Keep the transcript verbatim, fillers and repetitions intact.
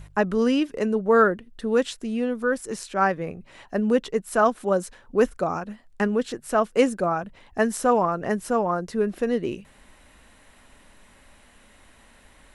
I believe in the Word to which the universe is striving, and which itself was with God, and which itself is God, and so on and so on to infinity.